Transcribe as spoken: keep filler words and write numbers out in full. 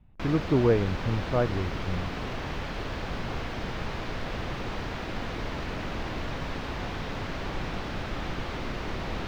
She looked away and turned sideways again.